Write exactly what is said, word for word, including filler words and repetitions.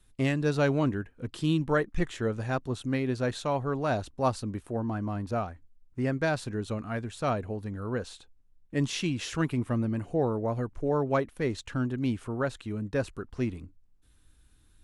and, as I wondered, a keen, bright picture of the hapless maid as I saw her last blossom before my mind's eye, the ambassadors on either side holding her wrist, and she shrinking from them in horror while her poor white face turned to me for rescue and desperate pleading.